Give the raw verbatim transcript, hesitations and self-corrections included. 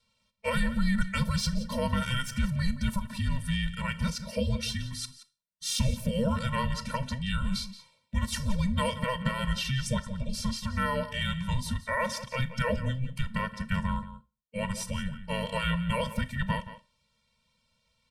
I read every single comment and it's giving me a different P O V, and I guess college seems so far, and I was counting years, but it's really not that bad, and she's like a little sister now, and those who asked, I doubt we will get back together, honestly. Uh, I am not thinking about